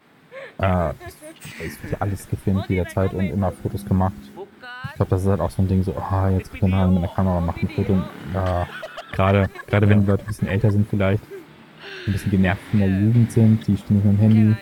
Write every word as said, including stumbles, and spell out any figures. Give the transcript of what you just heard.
Äh, es wird alles gefilmt jederzeit und immer Fotos gemacht. Ich glaube, das ist halt auch so ein Ding, so, ah, oh, jetzt kommt einer mit einer Kamera und macht ein Foto. Ja, gerade, gerade wenn die Leute ein bisschen älter sind vielleicht, ein bisschen genervt in der Jugend sind, die stehen mit dem Handy.